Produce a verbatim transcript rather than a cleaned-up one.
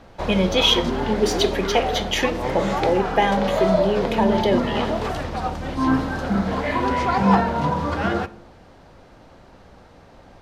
In addition, he was to protect a troop convoy bound for New Caledonia.